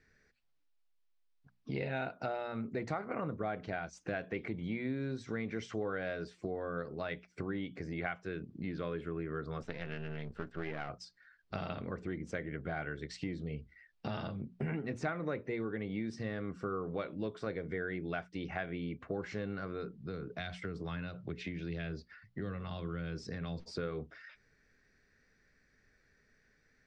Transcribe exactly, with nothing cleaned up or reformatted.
Yeah, um, they talked about on the broadcast that they could use Ranger Suarez for like three because you have to use all these relievers unless they end an inning for three outs um, or three consecutive batters. Excuse me. Um, it sounded like they were going to use him for what looks like a very lefty-heavy portion of the, the Astros lineup, which usually has Yordan Alvarez and also